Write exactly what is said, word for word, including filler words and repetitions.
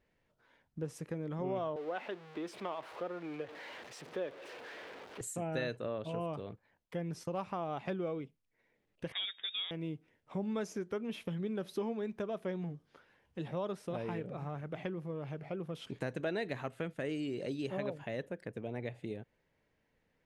بس كان اللي امم هو واحد بيسمع افكار ال- الستات. ف الستات، اه اه شفته. كان الصراحة حلو قوي. تخيل كده يعني، هما الستات مش فاهمين نفسهم، انت بقى فاهمهم. الحوار الصراحة هيبقى ايوه، هيبقى حلو، ف- هيبقى حلو فشخ. انت هتبقى ناجح حرفيا في اي اي حاجه في اه حياتك، هتبقى ناجح فيها.